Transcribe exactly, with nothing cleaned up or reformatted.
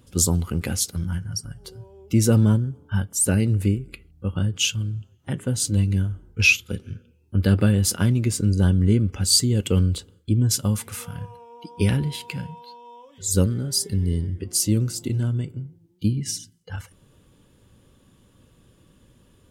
besonderen Gast an meiner Seite. Dieser Mann hat seinen Weg bereits schon etwas länger bestritten. Und dabei ist einiges in seinem Leben passiert und ihm ist aufgefallen, die Ehrlichkeit, besonders in den Beziehungsdynamiken, dies darf